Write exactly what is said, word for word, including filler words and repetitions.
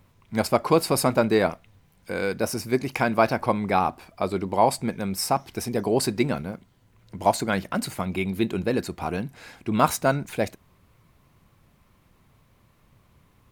Das war kurz vor Santander, äh, dass es wirklich kein Weiterkommen gab. Also du brauchst mit einem Sub, das sind ja große Dinger, ne? Brauchst du gar nicht anzufangen, gegen Wind und Welle zu paddeln. Du machst dann vielleicht